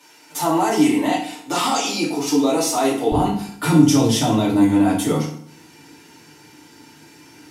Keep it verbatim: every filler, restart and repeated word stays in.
İnsanlar yerine daha iyi koşullara sahip olan kamu çalışanlarına yöneltiyor.